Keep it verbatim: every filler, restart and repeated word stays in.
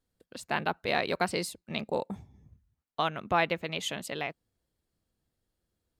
stand-upia, joka siis niin kuin, on by definition silleen